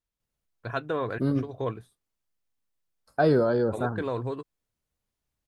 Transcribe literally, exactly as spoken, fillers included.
لحد ما مبقاش امم. بشوفه خالص. ايوه ايوه فممكن فاهم. لو الهدهد